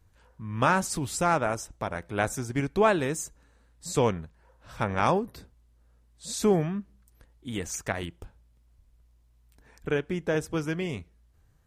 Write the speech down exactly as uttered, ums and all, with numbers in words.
más usadas para clases virtuales son Hangout, Zoom y Skype. Repita después de mí.